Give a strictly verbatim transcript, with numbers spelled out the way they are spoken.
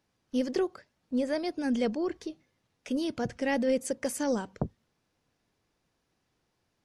И вдруг, незаметно для Бурки, к ней подкрадывается косолап.